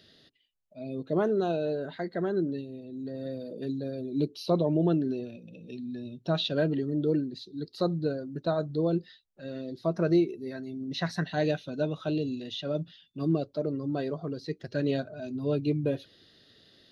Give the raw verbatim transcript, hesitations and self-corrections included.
آه، وكمان آه، حاجة كمان إن ال- ال- الاقتصاد عموما ال- ال- بتاع الشباب اليومين دول، الاقتصاد بتاع الدول آه، الفترة دي يعني مش أحسن حاجة. فده بيخلي الشباب إن هم يضطروا إن هم يروحوا لسكة تانية، آه، إن هو يجيب